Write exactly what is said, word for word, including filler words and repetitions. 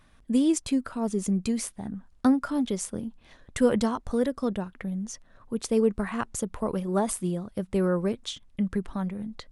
These two causes induced them, unconsciously, to adopt political doctrines which they would perhaps support with less zeal if they were rich and preponderant.